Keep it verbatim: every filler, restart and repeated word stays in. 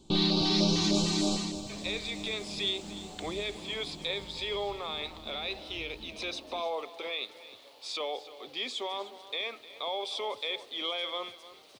As you can see, we have used F zero nine right here. It says powertrain. So this one and also F eleven